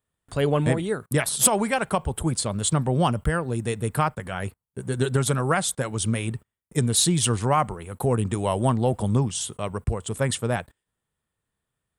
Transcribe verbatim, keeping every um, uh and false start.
play one more and, year. Yes. So we got a couple tweets on this. Number one, apparently they, they caught the guy. There's an arrest that was made in the Caesars robbery, according to uh, one local news uh, report. So thanks for that.